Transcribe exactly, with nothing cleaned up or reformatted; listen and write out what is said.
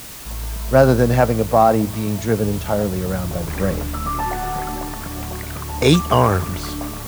rather than having a body being driven entirely around by the brain. Eight arms.